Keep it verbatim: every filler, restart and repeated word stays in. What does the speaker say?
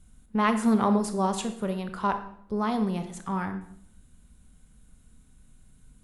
Magdalene almost lost her footing and caught blindly at his arm.